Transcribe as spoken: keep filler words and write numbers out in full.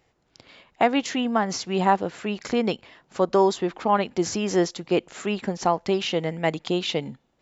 every three months we have a free clinic for those with chronic diseases to get free consultation and medication